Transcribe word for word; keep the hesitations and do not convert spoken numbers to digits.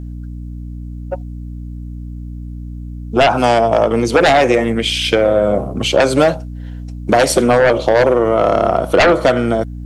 لا احنا بالنسبه لي عادي يعني مش مش ازمه. بحس ان هو الحوار آه، في الاول كان